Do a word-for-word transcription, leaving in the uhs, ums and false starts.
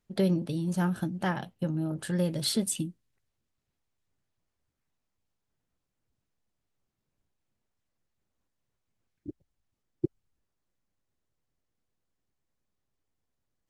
对你的影响很大，有没有之类的事情？